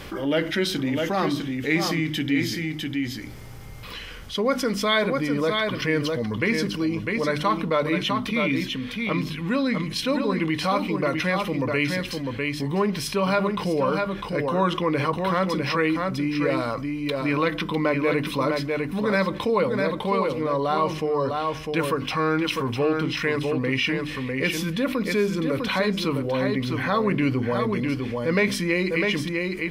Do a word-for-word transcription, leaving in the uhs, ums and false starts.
electricity, electricity from, from A C to D C. A C to D C. So what's inside of what's the inside electrical of transformer? Electrical basically, transformer? Basically, when I talk about H M Ts, I'm really I'm still really going to be talking about transformer basics. We're going to still have a core. Have a core. That core is going to help concentrate the uh, the, uh, the electrical magnetic flux. We're going to have a coil. We're going to have a coil that's going to allow for different turns for voltage transformation. It's the differences in the types of windings and how we do the windings that makes the